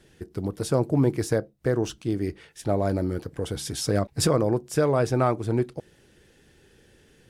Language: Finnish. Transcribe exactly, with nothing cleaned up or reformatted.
Mutta se on kumminkin se peruskivi siinä lainanmyöntöprosessissa ja se on ollut sellaisenaan, kun se nyt on.